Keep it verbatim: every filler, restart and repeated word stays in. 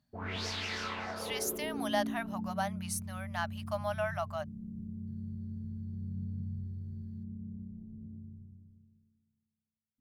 সৃষ্টিৰ মূলাধাৰ ভগৱান বিষ্ণুৰ নাভিকমলৰ লগত।